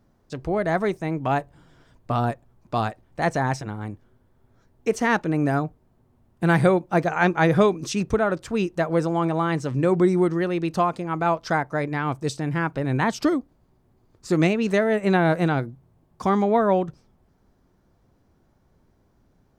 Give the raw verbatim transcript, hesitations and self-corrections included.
Support everything, but, but, but, that's asinine. It's happening, though. And I hope, I, I hope she put out a tweet that was along the lines of nobody would really be talking about track right now if this didn't happen. And that's true. So maybe they're in a in a karma world.